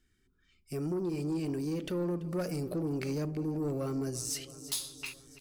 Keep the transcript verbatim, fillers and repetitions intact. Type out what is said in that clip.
Emmunyeenye eno yeetooloddwa enkulungo eya bbululu ow'amazzi.